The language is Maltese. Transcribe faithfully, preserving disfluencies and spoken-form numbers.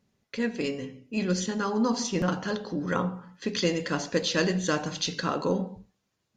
Kevin ilu sena u nofs jingħata l-kura fi klinika speċjalizzata f'Chicago.